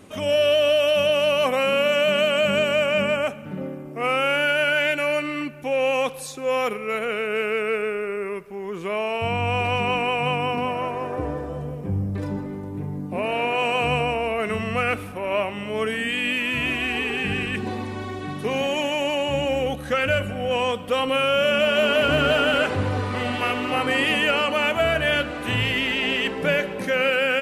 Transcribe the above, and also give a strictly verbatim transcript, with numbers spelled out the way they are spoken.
Mamma mia, ma